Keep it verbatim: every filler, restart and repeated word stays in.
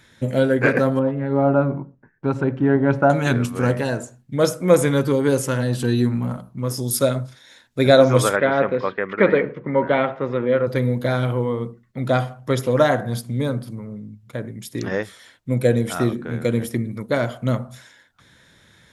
Olha que eu também agora pensei que ia gastar Ainda menos, por bem. acaso. Mas, mas aí na tua vez arranjo aí uma, uma solução. Ligar a Mas eles umas arranjam sempre sucatas. qualquer Porque, eu tenho, merdinha. porque o meu carro, estás a ver, eu tenho um carro, um carro para estourar neste momento. Não quero investir, É? não quero Ah, investir, ok, não quero ok. investir muito no carro, não.